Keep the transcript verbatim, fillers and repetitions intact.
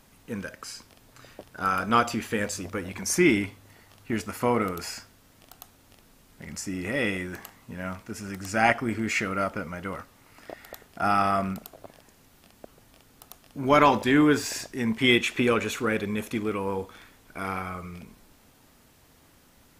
index. Uh, not too fancy, but you can see, here's the photos. I can see, hey, you know, this is exactly who showed up at my door. Um, what I'll do is, in P H P, I'll just write a nifty little um,